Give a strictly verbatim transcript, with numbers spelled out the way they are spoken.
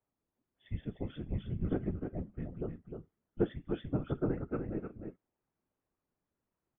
Si s'aconseguís aquest compendi, la situació esdevé clarament.